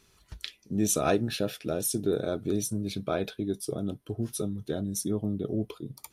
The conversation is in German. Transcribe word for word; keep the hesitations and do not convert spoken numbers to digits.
In dieser Eigenschaft leistete er wesentliche Beiträge zu einer behutsamen Modernisierung der Opry.